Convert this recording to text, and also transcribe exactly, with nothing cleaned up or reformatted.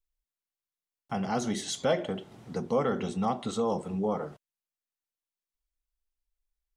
And as we suspected, the butter does not dissolve in water.